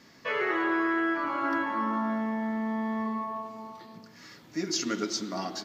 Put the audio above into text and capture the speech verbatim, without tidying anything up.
The instrument at St Mark's